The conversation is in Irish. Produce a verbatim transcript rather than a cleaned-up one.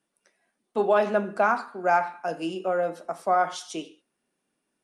Ba mhaith liom gach rath a ghaoth oraibh a pháistí.